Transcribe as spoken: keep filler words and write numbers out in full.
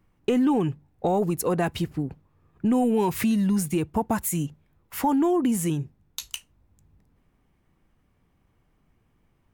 alone or with other people. No one fit lose their property for no reason.